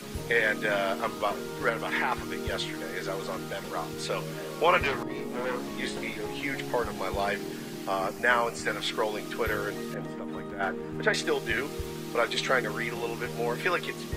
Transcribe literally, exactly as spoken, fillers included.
and uh, I'm about read about half of it yesterday as I was on Ben Roth. So wanted to read more. It used to be a huge part of my life. Uh, now instead of scrolling Twitter and, and stuff like that, which I still do, but I'm just trying to read a little bit more. I feel like it's